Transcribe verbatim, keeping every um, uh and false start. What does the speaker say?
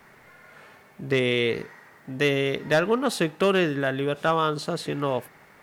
de, de, de algunos sectores de La Libertad Avanza, siendo